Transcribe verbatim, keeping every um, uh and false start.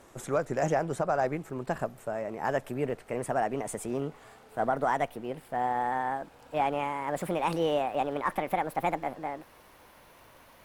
في الوقت الاهلي عنده سبع لاعبين في المنتخب، فيعني عدد كبير، بتتكلمي سبع لاعبين اساسيين، فبرضه عدد كبير. ف يعني انا بشوف ان الاهلي يعني من اكثر الفرق مستفاده ب... ب...